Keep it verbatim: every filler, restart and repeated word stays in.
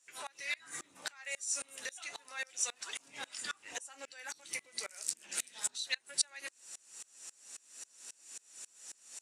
poate care sunt deschise noi orizonturi, înseamnă doi la horticultură. Și mi-ar plăcea mai departe.